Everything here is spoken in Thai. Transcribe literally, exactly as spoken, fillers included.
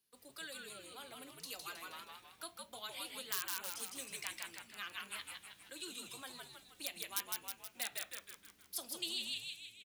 กูก็เลยงงว่าแล้วมันเกี่ยวอะไรวะก็ก็บอสให้เวลาอาทิตย์นึงในการทำงานอันเนี้ยแล้วอยู่ๆก็มันเปลี่ยนวันแบบแบบส่งพวกนี้